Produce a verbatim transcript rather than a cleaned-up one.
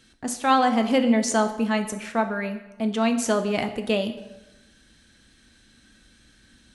Estrella had hidden herself behind some shrubbery and joined Sylvia at the gate.